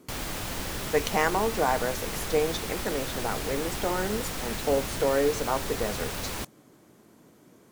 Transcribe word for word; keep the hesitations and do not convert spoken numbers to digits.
The camel drivers exchanged information about windstorms and told stories about the desert.